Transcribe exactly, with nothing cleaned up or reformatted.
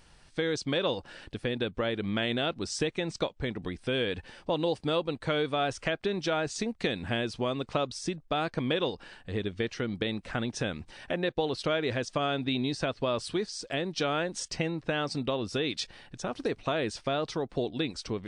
Ferris medal. Defender Braden Maynard was second, Scott Pendlebury third. While North Melbourne co-vice captain Jai Simpkin has won the club's Sid Barker medal ahead of veteran Ben Cunnington. And Netball Australia has fined the New South Wales Swifts and Giants ten thousand dollars each. It's after their players failed to report links to a